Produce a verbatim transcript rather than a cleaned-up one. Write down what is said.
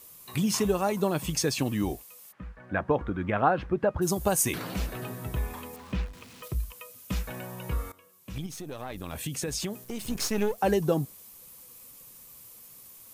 Glissez le rail dans la fixation du haut. La porte de garage peut à présent passer. Glissez le rail dans la fixation et fixez-le à l'aide d'un